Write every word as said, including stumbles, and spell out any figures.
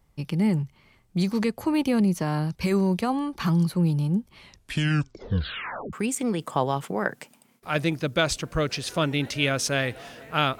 에게는 미국의 코미디언이자 배우 겸 방송인인 빌 increasingly call off work. I think the best approach is funding T S A. Uh,